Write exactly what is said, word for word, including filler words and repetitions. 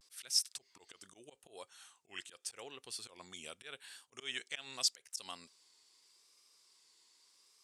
flest topplock att gå på olika troll på sociala medier. Och då är ju en aspekt som man